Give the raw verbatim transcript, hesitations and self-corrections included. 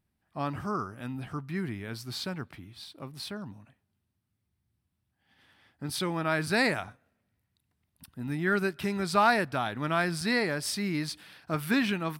on her and her beauty as the centerpiece of the ceremony. And so when Isaiah, in the year that King Uzziah died, when Isaiah sees a vision of